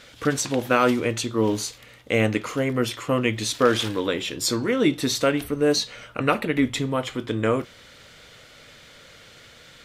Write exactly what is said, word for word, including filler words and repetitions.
principal value integrals, and the Kramers-Kronig dispersion relation. So really, to study for this, I'm not going to do too much with the note.